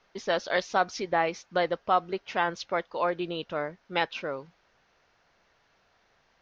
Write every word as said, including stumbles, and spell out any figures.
services are subsidized by the Public Transport Coordinator, Metro.